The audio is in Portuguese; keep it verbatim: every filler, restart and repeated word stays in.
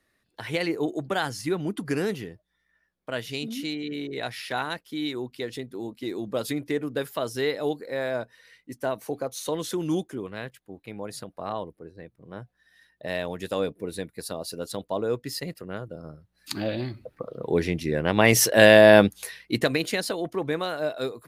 a reali... o, o Brasil é muito grande pra gente hum. achar que o que a gente, o que o Brasil inteiro deve fazer é, é estar focado só no seu núcleo, né? Tipo, quem mora em São Paulo, por exemplo, né? É, onde está, por exemplo, que a cidade de São Paulo é o epicentro, né? Da, é. Hoje em dia, né? Mas é, e também tinha essa, o problema,